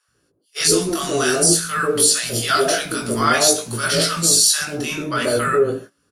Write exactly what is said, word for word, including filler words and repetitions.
Hazelton lends her psychiatric advice to questions sent in by her